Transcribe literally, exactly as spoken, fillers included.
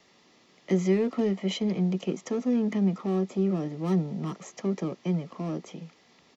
A zero coefficient indicates total income equality while one marks total inequality.